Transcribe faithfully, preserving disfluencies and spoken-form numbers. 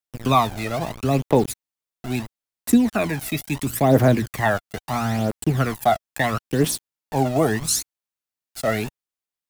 blog, you know, a blog post with two hundred fifty to five hundred character, uh, two hundred characters or words, sorry,